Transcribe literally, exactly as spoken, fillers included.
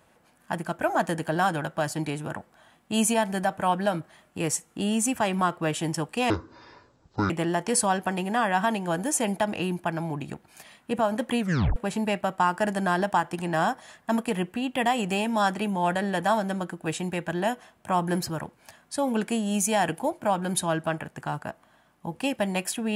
அதுக்கப்புறம் மற்றதுக்கெல்லாம் அதோட பர்சன்டேஜ் வரும். ஈஸியாக இருந்ததா problem? S, easy five mark questions. Okay, இது எல்லாத்தையும் சால்வ் பண்ணிங்கன்னா அழகாக நீங்கள் வந்து சென்டம் எய்ம் பண்ண முடியும். இப்போ வந்து ப்ரீவியஸ் கொஷின் பேப்பர் பார்க்கறதுனால பார்த்தீங்கன்னா நமக்கு ரிப்பீட்டடாக இதே மாதிரி மாடலில் தான் வந்து நமக்கு கொஷின் பேப்பரில் ப்ராப்ளம்ஸ் வரும். ஸோ உங்களுக்கு ஈஸியாக இருக்கும் ப்ராப்ளம் சால்வ் பண்ணுறதுக்காக. ஓகே, இப்போ நெக்ஸ்ட் வீடியோ